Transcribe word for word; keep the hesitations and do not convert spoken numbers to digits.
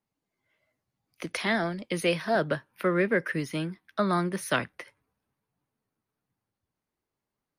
The town is a hub for river cruising along the Sarthe.